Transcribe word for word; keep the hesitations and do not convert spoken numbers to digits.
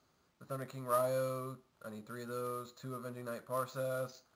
The Thunder King Ryo, I need three of those. Two Avenging Knight Parsas.